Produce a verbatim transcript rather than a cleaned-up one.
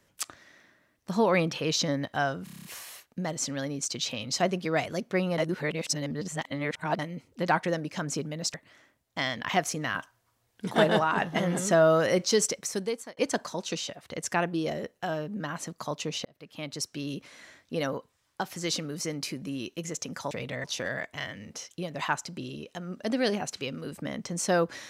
the whole orientation of medicine really needs to change. So I think you're right. Like bringing in a person into and the doctor then becomes the administrator. And I have seen that quite a lot. And so it just, so it's a, it's a culture shift. It's got to be a, a massive culture shift. It can't just be, you know, a physician moves into the existing culture and, you know, there has to be, a, there really has to be a movement. And so